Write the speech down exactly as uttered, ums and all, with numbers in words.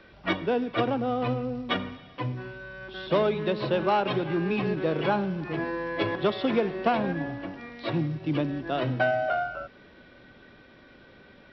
del Paraná. Soy de ese barrio de humilde rango, yo soy el tango sentimental.